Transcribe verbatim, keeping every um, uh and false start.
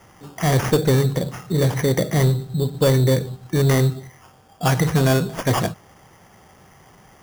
as a painter, illustrator and bookbinder in an artisanal fashion.